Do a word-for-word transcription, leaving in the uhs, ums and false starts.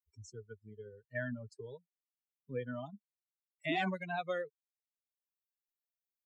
Conservative leader Erin O'Toole later on. And yeah. we're going to have our